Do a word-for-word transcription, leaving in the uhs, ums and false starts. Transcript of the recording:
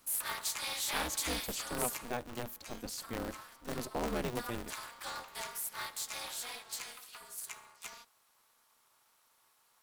Ask Him to stir up that gift of the Spirit that is already within you.